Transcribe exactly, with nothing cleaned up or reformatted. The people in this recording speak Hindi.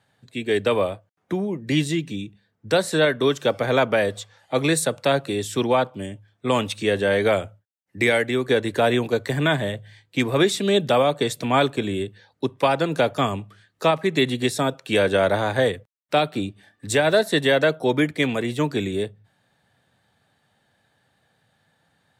की गई दवा टू डी जी की दस हज़ार डोज का पहला बैच अगले सप्ताह के शुरुआत में लॉन्च किया जाएगा। डी आर डी ओ के अधिकारियों का कहना है कि भविष्य में दवा के इस्तेमाल के लिए उत्पादन का काम काफी तेजी के साथ किया जा रहा है ताकि ज्यादा से ज्यादा कोविड के मरीजों के लिए